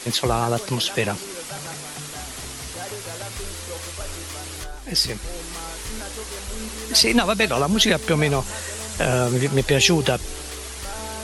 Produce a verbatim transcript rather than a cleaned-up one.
penso la, l'atmosfera. Eh sì. Sì, no, vabbè, no, la musica più o meno uh, mi, mi è piaciuta.